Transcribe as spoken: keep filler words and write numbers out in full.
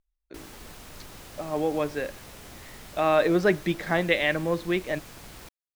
uh, what was it? Uh, it was like Be Kind to Animals Week, and